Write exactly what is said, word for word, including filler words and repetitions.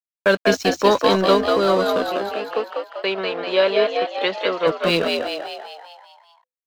Participó en dos Juegos Olímpicos, seis mundiales y tres europeos.